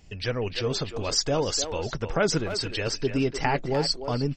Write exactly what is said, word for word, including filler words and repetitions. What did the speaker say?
General Joseph Guastella spoke, the president suggested the attack was unintentional.